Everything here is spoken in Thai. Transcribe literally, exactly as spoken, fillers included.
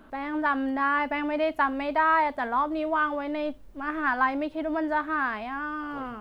แป้งจำได้แป้งไม่ได้จำไม่ได้แต่รอบนี้วางไว้ในมหาลัยไม่คิดว่ามันจะหายอ่ะ